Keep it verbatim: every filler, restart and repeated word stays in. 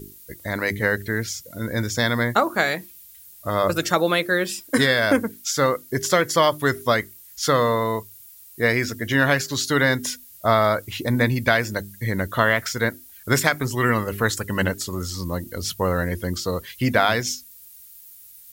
like, anime characters in, in this anime. Okay. Uh, the troublemakers. Yeah. So it starts off with like, so yeah, he's like a junior high school student, uh, he, and then he dies in a in a car accident. This happens literally in the first like a minute, so this isn't like a spoiler or anything. So he dies,